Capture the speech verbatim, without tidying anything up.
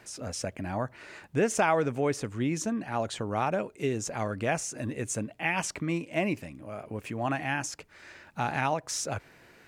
uh, second hour. This hour, the voice of reason, Alex Jurado, is our guest, and it's an Ask Me Anything. Uh, if you want to ask uh, Alex uh,